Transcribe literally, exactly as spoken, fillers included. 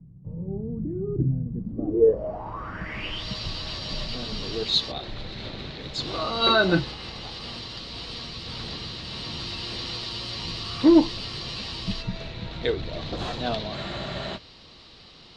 Oh, dude. I'm in a good spot here. I'm in the worst spot. It's fun. Whew. Here we go. Now I'm on.